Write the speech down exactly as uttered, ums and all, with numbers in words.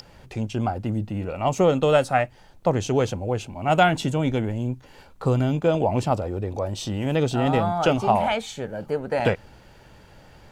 停止买 D V D 了，然后所有人都在猜到底是为什么？为什么？那当然，其中一个原因可能跟网络下载有点关系，因为那个时间点正好、哦、已经开始了，对不对？对。